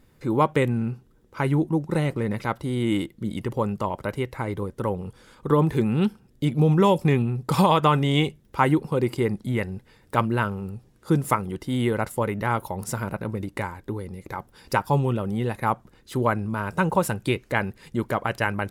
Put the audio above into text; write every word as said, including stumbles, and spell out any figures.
ถือว่าเป็นพายุลูกแรกเลยนะครับที่มีอิทธิพลต่อประเทศไทยโดยตรงรวมถึงอีกมุมโลกหนึ่งก็ตอนนี้พายุเฮอริเคนเอียนกำลังขึ้นฝั่งอยู่ที่รัฐฟลอริดาของสหรัฐอเมริกาด้วยนะครับจากข้อมูลเหล่านี้แหละครับชวนมาตั้งข้อสังเกตกันอยู่กับอาจารย์บรร